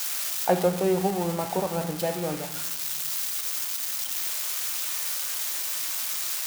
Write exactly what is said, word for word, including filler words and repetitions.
aitortu digu Burumakur gerrillari ohiak.